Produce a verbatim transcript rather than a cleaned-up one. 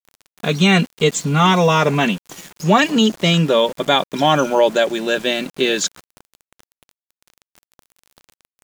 Again, it's not a lot of money. One neat thing, though, about the modern world that we live in is